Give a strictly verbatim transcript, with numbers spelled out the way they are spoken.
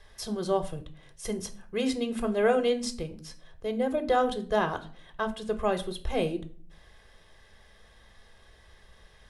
Some was offered, since, reasoning from their own instincts, they never doubted that, after the price was paid,